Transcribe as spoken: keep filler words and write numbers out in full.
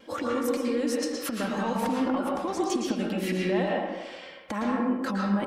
losgelöst von der Hoffnung auf positivere Gefühle, dann kommen wir